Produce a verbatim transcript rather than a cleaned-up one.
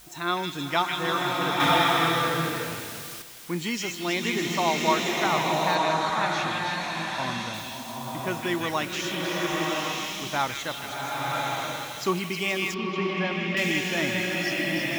towns and got there ahead of them. When Jesus landed and saw a large crowd, he had compassion on them, because they were like sheep without a shepherd. So he began teaching them many things.